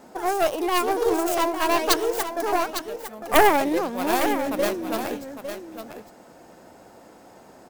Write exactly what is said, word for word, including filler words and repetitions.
Oh, il a recommencé à parler par quoi? Oh non, voilà, il traverse plein de